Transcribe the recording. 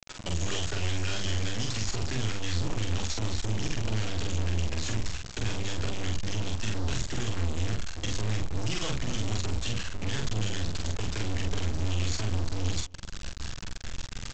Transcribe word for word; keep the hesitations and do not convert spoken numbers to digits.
Non voulant faire une blague et une amie qui sortait de la maison et morceau à son dos du premier étage de l'habitation. L'ordinateur de l'unité basculait dans le mur et s'en est miraculeusement sorti, mais attendez les transporteurs du père, vous n'aurez ça beaucoup.